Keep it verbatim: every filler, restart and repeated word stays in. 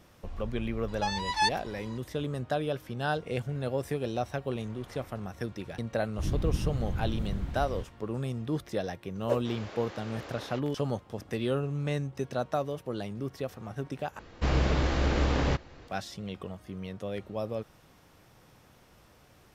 los propios libros de la universidad. La industria alimentaria al final es un negocio que enlaza con la industria farmacéutica. Mientras nosotros somos alimentados por una industria a la que no le importa nuestra salud, somos posteriormente tratados por la industria farmacéutica sin el conocimiento adecuado.